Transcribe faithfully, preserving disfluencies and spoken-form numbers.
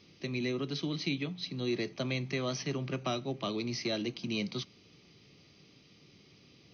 de mil euros de su bolsillo, sino directamente va a ser un prepago o pago inicial de quinientos